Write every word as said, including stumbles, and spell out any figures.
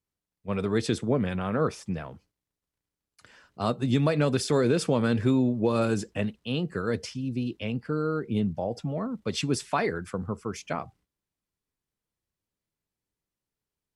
one of the richest women on earth now. Uh, you might know the story of this woman who was an anchor, a T V anchor in Baltimore, but she was fired from her first job.